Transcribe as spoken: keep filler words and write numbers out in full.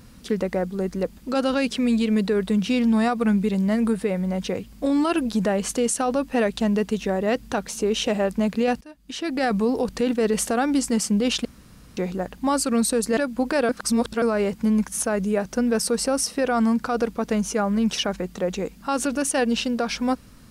şəkildə qəbul edilib. Qadağa iki min iyirmi dördüncü il noyabrın birindən qüvvəyə minəcək. Onlar qida istehsalı, pərakəndə ticarət, taksi, şəhər nəqliyyatı, işə qəbul, otel və restoran biznesində işləyəcəklər. Mazurun sözləri bu qərar vilayətinin iqtisadiyyatın və sosial sferanın kadr potensialını inkişaf etdirəcək. Hazırda sərnişin daşıma